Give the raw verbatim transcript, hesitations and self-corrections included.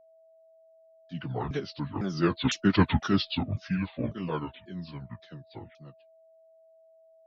Die Gemeinde ist durch eine sehr zersplitterte Küste und viele vorgelagerte Inseln gekennzeichnet.